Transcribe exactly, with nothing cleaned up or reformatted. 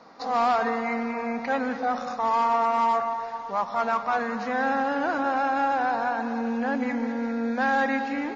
صال كالفخار وخلق الجان من مارج